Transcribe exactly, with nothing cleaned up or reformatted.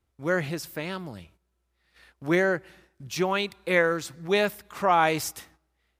We're his family. We're joint heirs with Christ